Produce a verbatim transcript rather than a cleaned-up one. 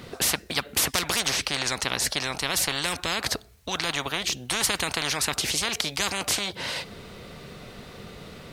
c'est, y a, c'est pas le bridge qui les intéresse. Ce qui les intéresse, c'est l'impact, au-delà du bridge, de cette intelligence artificielle qui garantit